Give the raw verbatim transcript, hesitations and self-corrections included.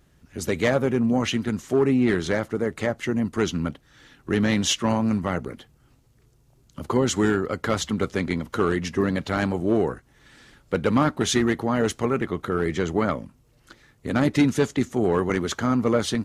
as they gathered in Washington forty years after their capture and imprisonment, remains strong and vibrant. Of course, we're accustomed to thinking of courage during a time of war, but democracy requires political courage as well. In nineteen fifty-four, when he was convalescing,